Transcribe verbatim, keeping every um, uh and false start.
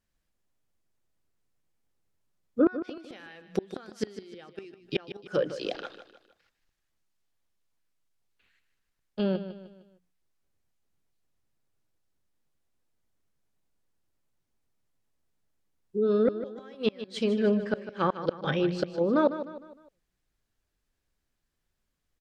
嗯，听起来不算是遥不遥不可及啊。嗯嗯，如果花一年的青春可以好好的玩一周，那